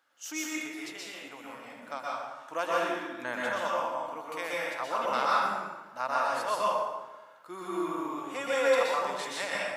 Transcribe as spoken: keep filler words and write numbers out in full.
수입 대체 이론이에요. 그러니까 브라질처럼 그렇게 자원이 많은 나라에서 그 해외 자원 대신에